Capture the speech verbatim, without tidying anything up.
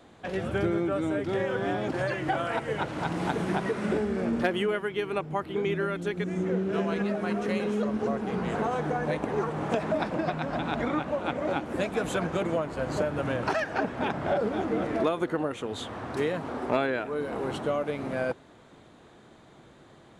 Have you ever given a parking meter a ticket? No, I get my change from parking meters. Thank you. Think of some good ones and send them in. Love the commercials. Yeah? Oh yeah. We're, we're starting uh,